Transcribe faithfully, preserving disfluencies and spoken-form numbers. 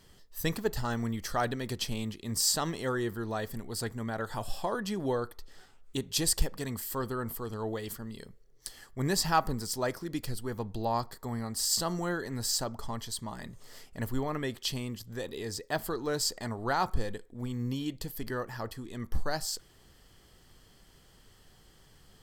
Think of a time when you tried to make a change in some area of your life and it was like no matter how hard you worked, it just kept getting further and further away from you. When this happens, it's likely because we have a block going on somewhere in the subconscious mind. And if we want to make change that is effortless and rapid, we need to figure out how to impress